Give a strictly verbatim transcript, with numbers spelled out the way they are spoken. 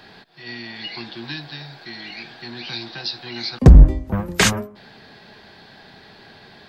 eh, contundente, que, que en estas instancias tiene que ser